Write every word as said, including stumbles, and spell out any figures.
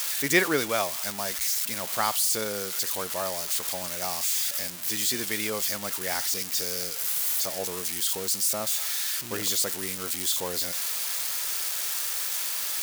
they did it really well, and like you know, props to to Cory Barlog for pulling it off. And did you see the video of him like reacting to to all the review scores and stuff, where he's just like reading review scores and.